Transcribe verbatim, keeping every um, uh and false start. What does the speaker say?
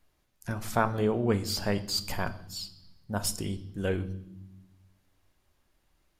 Our family always hates cats. Nasty, low